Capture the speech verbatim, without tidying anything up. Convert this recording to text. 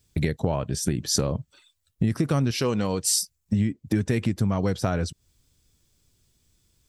to get quality sleep. So you click on the show notes, you, they'll take you to my website as well.